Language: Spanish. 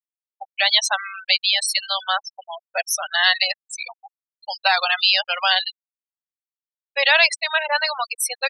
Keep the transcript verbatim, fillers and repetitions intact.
cumpleaños han venido siendo más como personales, así como juntada con amigos, normal. Pero ahora que estoy más grande, como que siento